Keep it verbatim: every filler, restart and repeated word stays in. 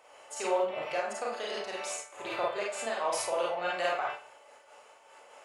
und ganz konkrete Tipps für die komplexen Herausforderungen der Bank.